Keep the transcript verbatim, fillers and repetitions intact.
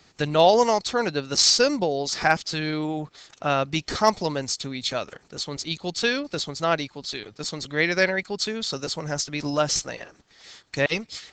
The null and alternative, the symbols have to uh, be complements to each other. This one's equal to, this one's not equal to. This one's greater than or equal to, so this one has to be less than. Okay,